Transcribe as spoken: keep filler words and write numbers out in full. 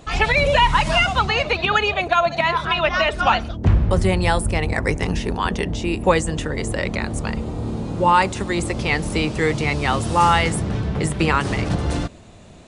Teresa, I can't believe that you would even go against me with this one. Well, Danielle's getting everything she wanted. She poisoned Teresa against me. Why Teresa can't see through Danielle's lies is beyond me.